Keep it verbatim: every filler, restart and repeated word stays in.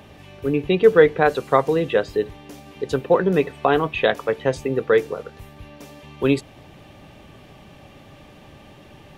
When you think your brake pads are properly adjusted, it's important to make a final check by testing the brake lever. When you